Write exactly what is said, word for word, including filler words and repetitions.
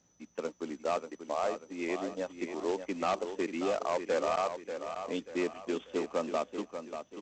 de tranquilidade, de paz, e ele me assegurou que nada seria alterado em termos de eu ser o candidato